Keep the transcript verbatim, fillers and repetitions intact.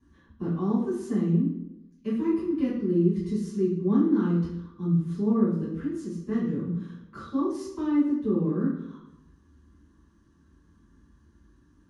But all the same, if I can get leave to sleep one night on the floor of the Prince's bedroom, close by the door